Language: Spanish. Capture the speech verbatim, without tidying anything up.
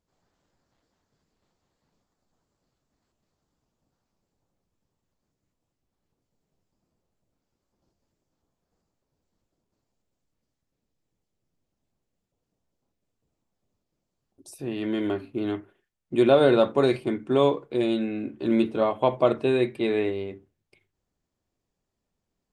Sí, me imagino. Yo la verdad, por ejemplo, en, en mi trabajo, aparte de que de